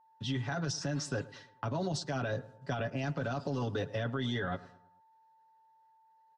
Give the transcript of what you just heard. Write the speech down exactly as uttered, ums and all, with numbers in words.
you have a sense that I've almost got to got to amp it up a little bit every year. I've,